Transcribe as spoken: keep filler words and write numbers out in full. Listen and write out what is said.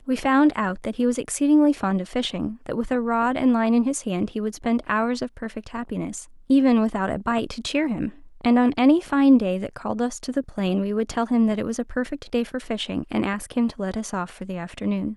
We found out that he was exceedingly fond of fishing, that with a rod and line in his hand he would spend hours of perfect happiness, even without a bite to cheer him. And on any fine day that called us to the plain we would tell him that it was a perfect day for fishing and ask him to let us off for the afternoon.